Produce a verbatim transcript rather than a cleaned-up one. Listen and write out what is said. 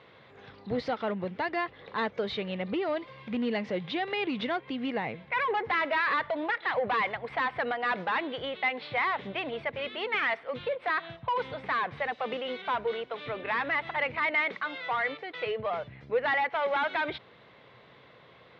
Busa karong buntaga, ato siyang inabiyon, dinilang sa G M A Regional T V Live. Karong buntaga, atong makauban ng usa sa mga banggiitang chef dinhi sa Pilipinas. Ug kinsa, host usab sa nagpabiling paboritong programa sa kadaghanan, ang Farm to Table. Busa, let's all welcome